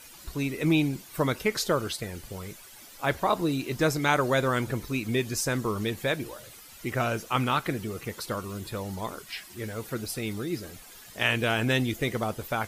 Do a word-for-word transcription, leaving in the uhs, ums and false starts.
complete. I mean, from a Kickstarter standpoint, I probably, it doesn't matter whether I'm complete mid-December or mid-February, because I'm not going to do a Kickstarter until March, you know, for the same reason. And uh, and then you think about the fact